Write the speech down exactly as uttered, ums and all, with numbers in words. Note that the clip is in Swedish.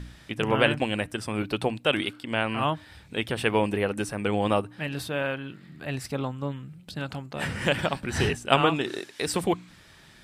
Det var Nej. väldigt många nätter som var ute och tomtar gick, men ja. det kanske var under hela december månad. Eller så älskar London sina tomtar. Ja, precis. Ja, ja. Men så fort